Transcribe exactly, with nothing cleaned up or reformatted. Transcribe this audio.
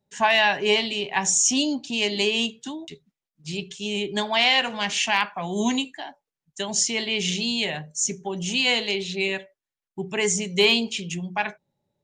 foi ele, assim que eleito, de que não era uma chapa única, então se elegia, se podia eleger o presidente de um partido,